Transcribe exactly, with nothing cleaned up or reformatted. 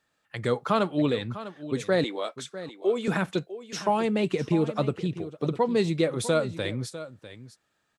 and go kind of all in, kind of all which in, rarely works, which rarely works. Or you have to try and make it appeal to other people. But the problem is you get with certain things, certain things